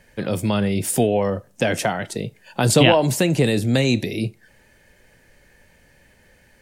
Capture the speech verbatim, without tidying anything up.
of money for their charity. And so yeah. what I'm thinking is maybe